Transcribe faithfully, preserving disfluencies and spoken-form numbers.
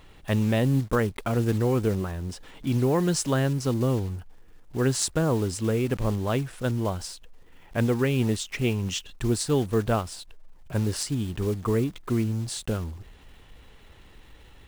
and men break out of the northern lands, enormous lands alone, where a spell is laid upon life and lust, and the rain is changed to a silver dust, and the sea to a great green stone.